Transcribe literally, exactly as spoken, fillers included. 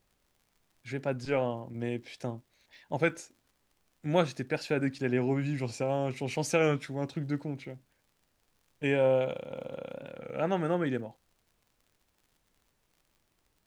Je vais pas te dire, hein, mais putain. En fait, moi j'étais persuadé qu'il allait revivre, j'en sais rien, j'en j'en sais rien, tu vois, un truc de con, tu vois. Et euh... Ah non, mais non, mais il est mort.